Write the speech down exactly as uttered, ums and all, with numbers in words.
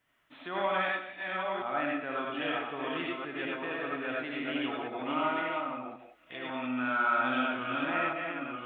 avente l'oggetto liste di attesa degli asili nido comunali e un